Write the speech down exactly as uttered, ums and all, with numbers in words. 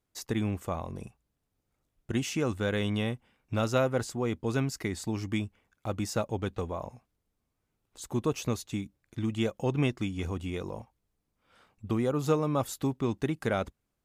triumfálny. Prišiel verejne na záver svojej pozemskej služby, aby sa obetoval. V skutočnosti ľudia odmietli jeho dielo. Do Jeruzalema vstúpil trikrát